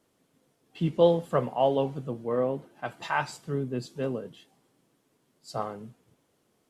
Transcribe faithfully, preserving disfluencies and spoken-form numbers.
People from all over the world have passed through this village, son.